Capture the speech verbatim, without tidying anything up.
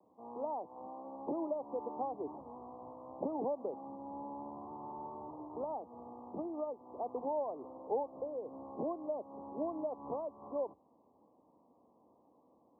Last. Two left at the cottage. two hundred. Last. Three right at the wall. Okay. One left. One left. Right jump.